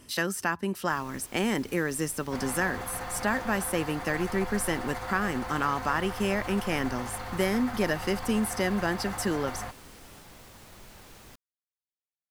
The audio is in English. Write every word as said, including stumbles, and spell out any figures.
show-stopping flowers, and irresistible desserts. Start by saving thirty-three percent with Prime on all body care and candles. Then get a fifteen stem bunch of tulips